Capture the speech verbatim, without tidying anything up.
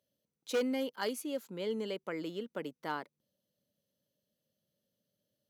சென்னை ஐ C F மேல்நிலைப் பள்ளியில் படித்தார்.